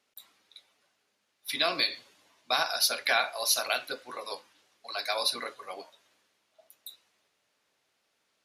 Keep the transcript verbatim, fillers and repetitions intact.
Finalment, va a cercar el Serrat de Purredó, on acaba el seu recorregut.